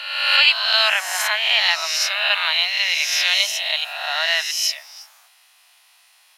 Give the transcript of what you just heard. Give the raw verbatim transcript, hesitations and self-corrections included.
Fue diputado reemplazante en la Comisión Permanente de Elecciones y Calificadora de Presión.